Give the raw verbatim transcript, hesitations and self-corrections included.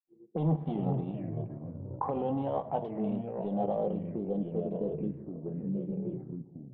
In theory, colonial athletes generally presented better in the meetings.